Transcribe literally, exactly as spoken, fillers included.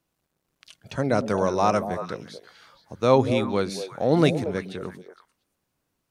It turned out there were a lot of victims. Although he was only convicted of